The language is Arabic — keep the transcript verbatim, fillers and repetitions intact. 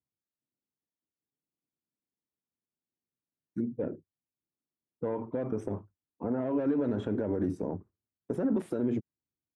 انت توقعت صح. انا غالبا هشجع باريس اه. بس انا بص انا مش